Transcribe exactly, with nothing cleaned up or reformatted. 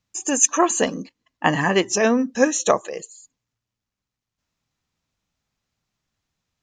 Foster's Crossing and had its own post office.